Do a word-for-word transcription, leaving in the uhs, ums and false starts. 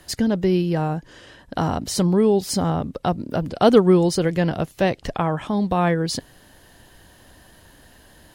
It's going to be uh, uh, some rules, uh, uh, other rules that are going to affect our home buyers.